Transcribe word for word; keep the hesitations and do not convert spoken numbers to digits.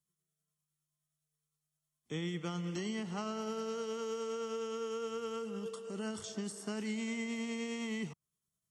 ای بنده حق رخش سری